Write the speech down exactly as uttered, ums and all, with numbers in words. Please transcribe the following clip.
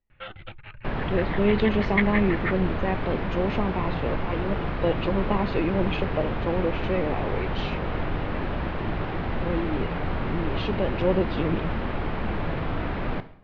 对，所以就是相当于，如果你在本州上大学的话，因为本州的大学用的是本州的税来维持，所以你是本州的居民。